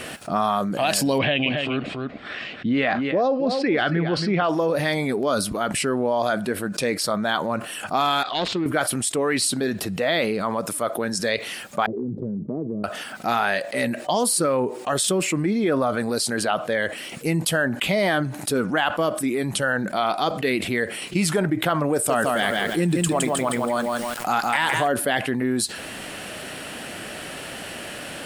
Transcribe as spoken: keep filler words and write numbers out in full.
Um, oh, that's low-hanging fruit. fruit. Yeah. yeah. Well, we'll, well see. We'll I mean, see. we'll I see mean, how low-hanging it was. I'm sure we'll all have different takes on that one. Uh, also, we've got some stories submitted today on What the Fuck Wednesday by intern Bubba. Uh, and also, our social media-loving listeners out there, intern Cam, to wrap up the intern uh, update here, he's going to be coming with Hard Factor, Factor into, into twenty twenty-one, twenty twenty-one uh, uh, at Hard Factor News.